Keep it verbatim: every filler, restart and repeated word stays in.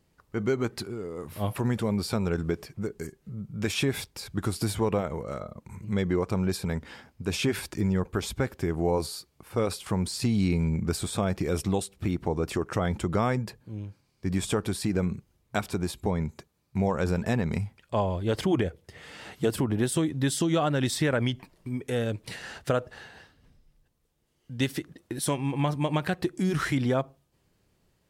But, but uh, oh. for me to understand a little bit, the, the shift, because this is what I, uh, maybe what I'm listening, the shift in your perspective was first from seeing the society as lost people that you're trying to guide. Mm. Did you start to see them after this point more as an enemy? Ja, jag tror det. Jag tror det. Det är så, det är så jag analyserar mitt... Eh, för att det, så man, man kan inte urskilja